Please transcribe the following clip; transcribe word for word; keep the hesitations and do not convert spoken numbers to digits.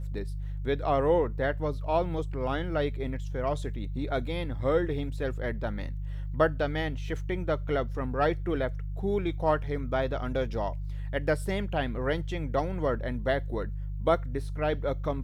this. With a roar that was almost lion-like in its ferocity, he again hurled himself at the man. But the man, shifting the club from right to left, coolly caught him by the underjaw, at the same time wrenching downward and backward. Buck described a